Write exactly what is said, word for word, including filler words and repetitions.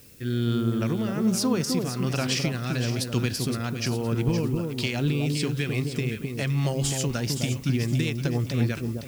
il romanzo e si fanno trascinare da questo personaggio di Paul che all'inizio ovviamente è mosso da istinti di vendetta contro gli,